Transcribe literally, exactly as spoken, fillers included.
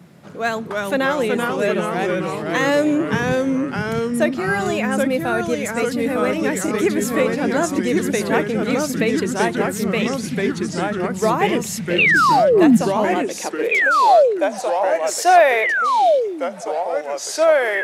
Well, well, finale well, is finale the word, all right? Um, um, um, so Kiralee asked so me if I would give a speech at her wedding. I said, give a speech. I'd love to give a speech. I can give speeches. I can speak. Write a speech. That's a whole other cup of tea. That's a whole other cup of tea. So, so.